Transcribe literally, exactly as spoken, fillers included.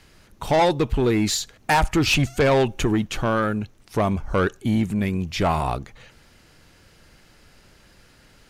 called the police after she failed to return from her evening jog.